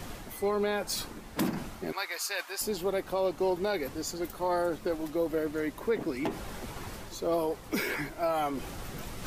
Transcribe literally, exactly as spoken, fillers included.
floor mats. And like I said, this is what I call a gold nugget. This is a car that will go very, very quickly. So, um,